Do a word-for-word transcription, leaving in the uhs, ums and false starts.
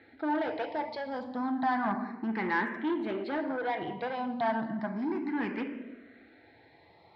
Call అయితే cut చేసేస్తూ ఉంటారు. ఇంకా లాస్ట్కి జడ్జా బూరాన్ ఇద్దరే ఉంటారు. ఇంకా వీళ్ళిద్దరూ అయితే